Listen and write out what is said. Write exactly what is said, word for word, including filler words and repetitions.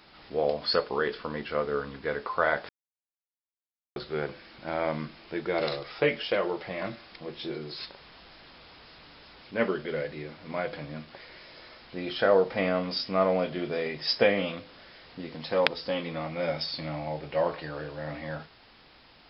wall separates from each other and you get a crack. That's good. Um, they've got a fake shower pan, which is never a good idea, in my opinion. The shower pans, not only do they stain, you can tell the staining on this, you know, all the dark area around here.